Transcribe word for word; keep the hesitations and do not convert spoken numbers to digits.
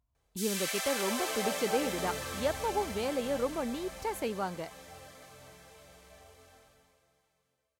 இவங்க கிட்ட ரொம்ப பிடிச்சதே இதுதான். எப்பவும் வேலைய ரொம்ப நீட்டா செய்வாங்க.